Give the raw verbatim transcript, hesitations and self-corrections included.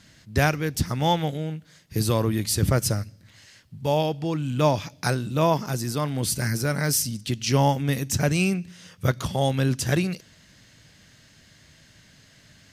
درب تمام اون هزار و یک صفتن. باب الله، الله عزیزان مستحضر هستید که جامع ترین و کامل ترین